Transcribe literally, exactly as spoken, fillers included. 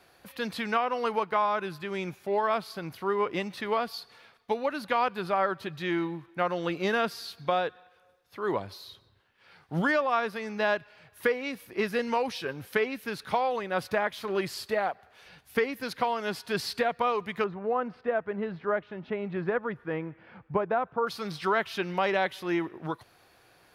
into not only what God is doing for us and through into us, but what does God desire to do not only in us, but through us? Realizing that faith is in motion. Faith is calling us to actually step. Faith is calling us to step out, because one step in His direction changes everything, but that person's direction might actually require